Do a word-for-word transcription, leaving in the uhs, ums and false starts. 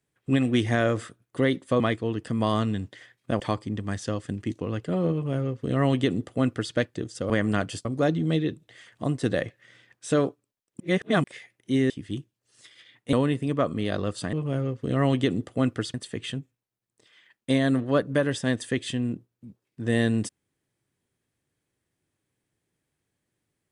when we have great folks, Michael, to come on, and I'm talking to myself, and people are like, oh, well, we're only getting one perspective. So I'm not just, I'm glad you made it on today. So yeah, is T V. And know anything about me? I love science. Well, we're only getting one percent fiction. And what better science fiction than